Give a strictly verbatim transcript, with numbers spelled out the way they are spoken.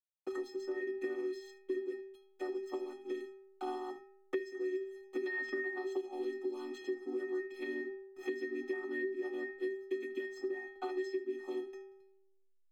how society goes, it would, that would fall on me. Um, basically, the master in a household always belongs to whoever can physically dominate the other, if, if it gets to that. Obviously, we hope